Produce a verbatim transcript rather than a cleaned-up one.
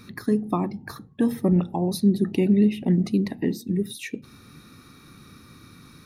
Krieg war die Krypta von außen zugänglich und diente als Luftschutz.